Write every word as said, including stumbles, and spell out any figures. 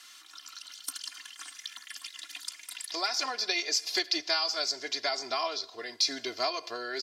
The last number today is fifty thousand dollars, as in fifty thousand dollars, according to developers.